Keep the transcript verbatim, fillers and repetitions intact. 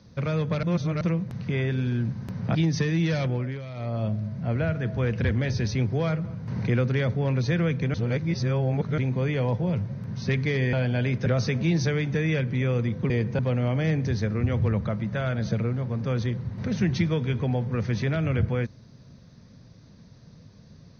Cerrado para nosotros, que él a quince días volvió a hablar después de tres meses sin jugar, que el otro día jugó en reserva y que no solo aquí se dio cinco días va a jugar. Sé que está en la lista, pero hace quince, veinte días él pidió disculpas de etapa nuevamente, se reunió con los capitanes, se reunió con todo, decir, pues es un chico que como profesional no le puede